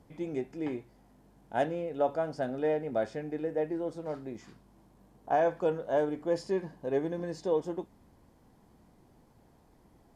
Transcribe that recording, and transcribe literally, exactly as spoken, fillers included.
Meeting घेतली आनी लोकांक सांगले आनी भाशण दिलें, that is also not the issue. I have I have requested revenue minister also to